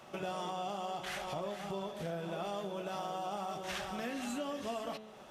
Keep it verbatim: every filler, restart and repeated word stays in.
حبك لولا من الزغر